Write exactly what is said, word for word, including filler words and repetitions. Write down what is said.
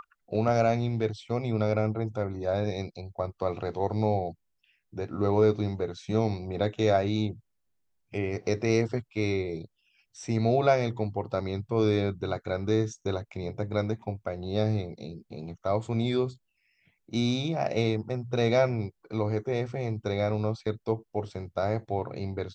una gran inversión y una gran rentabilidad en, en cuanto al retorno de- luego de tu inversión. Mira que hay eh, E T Fs que simulan el comportamiento de, de las grandes, de las quinientas grandes compañías en, en- en Estados Unidos y eh, entregan, los E T Fs entregan unos ciertos porcentajes por inversión